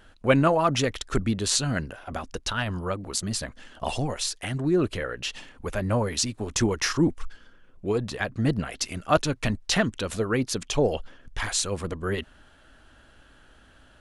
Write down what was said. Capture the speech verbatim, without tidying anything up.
When no object could be discerned about the time Rugg was missing, a horse and wheel carriage, with a noise equal to a troop, would, at midnight, in utter contempt of the rates of toll, pass over the bridge.